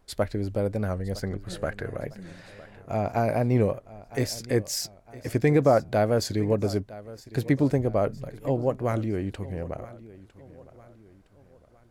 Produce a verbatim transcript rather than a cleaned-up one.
perspective is better than having a single perspective, right? Uh, and, and you know, it's it's if you think about diversity, what does it? Because people think about like, oh, what value are you talking about?